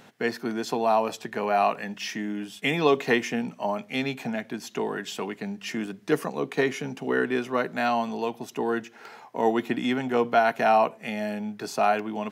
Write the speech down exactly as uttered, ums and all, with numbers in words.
Basically, this will allow us to go out and choose any location on any connected storage. So we can choose a different location to where it is right now on the local storage, or we could even go back out and decide we want to